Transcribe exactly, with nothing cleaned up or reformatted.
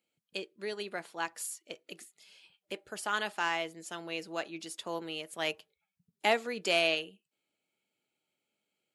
it really reflects, it, it personifies in some ways what you just told me. It's like every day